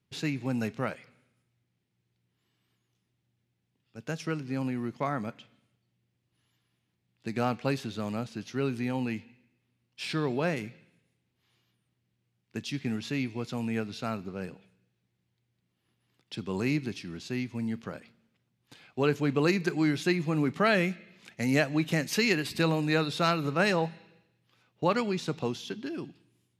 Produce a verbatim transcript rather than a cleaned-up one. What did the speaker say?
receive when they pray. But that's really the only requirement that God places on us. It's really the only sure way that you can receive what's on the other side of the veil. To believe that you receive when you pray. Well, if we believe that we receive when we pray, and yet we can't see it, it's still on the other side of the veil, what are we supposed to do?